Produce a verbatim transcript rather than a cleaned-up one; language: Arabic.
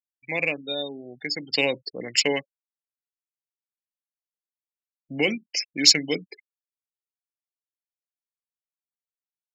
اتمرن ده وكسب بطولات ولا مش هو؟ بولت يوسين بولت.